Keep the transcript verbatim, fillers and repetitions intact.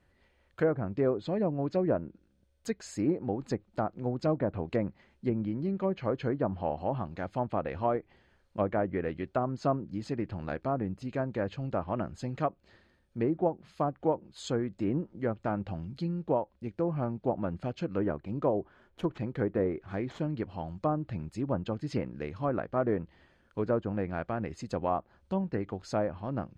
佢又強調，所有澳洲人即使冇直達澳洲嘅途徑，仍然應該採取任何可行嘅方法離開。外界越嚟越擔心以色列同黎巴嫩之間嘅衝突可能升級。美國、法國、瑞典、約旦同英國亦都向國民發出旅遊警告，促請佢哋喺商業航班停止運作之前離開黎巴嫩。澳洲總理艾巴尼斯就話，當地局勢可能